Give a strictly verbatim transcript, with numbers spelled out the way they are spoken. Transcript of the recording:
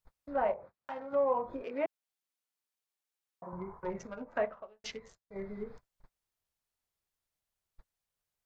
Like, I don't know, he really replacement psychologist maybe.